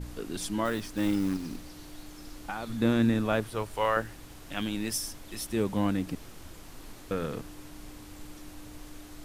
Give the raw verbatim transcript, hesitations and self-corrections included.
the smartest thing I've done in life so far, I mean, it's it's still growing and uh